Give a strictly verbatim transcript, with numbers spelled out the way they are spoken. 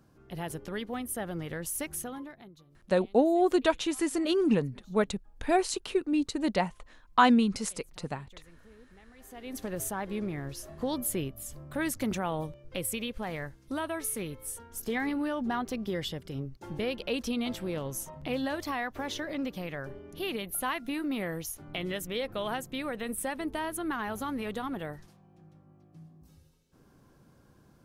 It has a three point seven litre six-cylinder engine. Though all the duchesses in England were to persecute me to the death, I mean to stick to that. Memory settings for the side view mirrors, cooled seats, cruise control, a C D player, leather seats, steering wheel mounted gear shifting, big eighteen inch wheels, a low tire pressure indicator, heated side view mirrors, and this vehicle has fewer than seven thousand miles on the odometer.